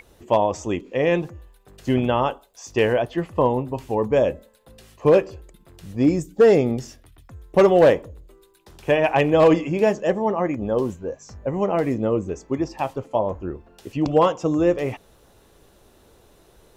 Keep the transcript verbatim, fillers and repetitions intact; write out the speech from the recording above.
fall asleep. And do not stare at your phone before bed. Put these things, put them away. Okay, I know you guys, everyone already knows this. Everyone already knows this. We just have to follow through. If you want to live a